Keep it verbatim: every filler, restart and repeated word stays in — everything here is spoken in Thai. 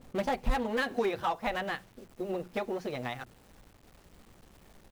ไม่ใช่แค่มึงนั่งคุยกับเขาแค่นั้นน่ะมึงเที่ยวกูรู้สึกยังไงครับ